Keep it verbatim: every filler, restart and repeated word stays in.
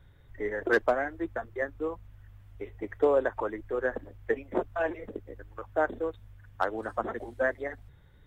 eh, reparando y cambiando este, todas las colectoras principales, en algunos casos, algunas más secundarias,